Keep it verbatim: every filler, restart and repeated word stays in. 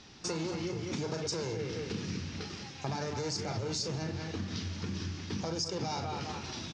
ये बच्चे हमारे देश का भविष्य हैं। और इसके बाद